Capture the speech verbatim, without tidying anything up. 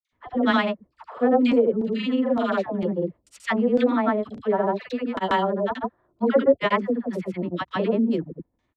ഫലമായ ഹോമിന്റെ വിപുലീകൃത ഭാഷണങ്ങളിലെ സങ്കീർണമായ ഒരു രാഷ്ട്രീയ കാലാവസ്ഥ മുഗൾ രാജസദസ്സിനെ ഭയം തീർക്കും.